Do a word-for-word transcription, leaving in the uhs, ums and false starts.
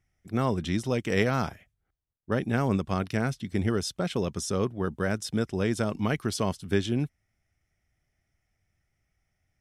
technologies like A I. Right now in the podcast, you can hear a special episode where Brad Smith lays out Microsoft's vision